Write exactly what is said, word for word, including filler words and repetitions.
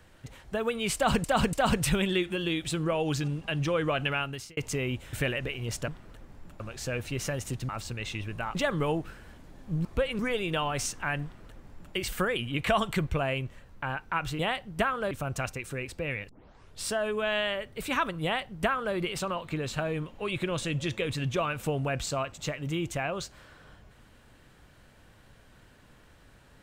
Then when you start, start, start doing loop-the-loops and rolls and, and joyriding around the city, you feel it a bit in your stomach. So if you're sensitive to have some issues with that. In general, but it's really nice and it's free. You can't complain. Uh, absolutely. Yeah, download fantastic free experience. So uh, if you haven't yet, download it. It's on Oculus Home, or you can also just go to the Giant Form website to check the details.